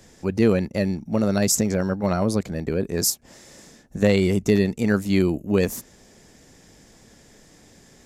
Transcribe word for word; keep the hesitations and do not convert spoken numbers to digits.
would do. And, and one of the nice things I remember when I was looking into it is they did an interview with